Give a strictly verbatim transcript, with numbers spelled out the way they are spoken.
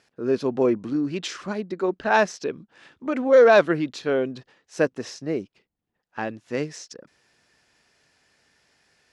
Little Boy Blue, he tried to go past him, but wherever he turned, sat the snake and faced him.